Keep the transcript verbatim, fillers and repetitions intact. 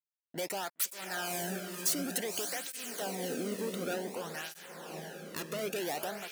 내가 아프거나 친구들에게 따뜻한 울고 돌아오거나 아빠에게 야단 맞거나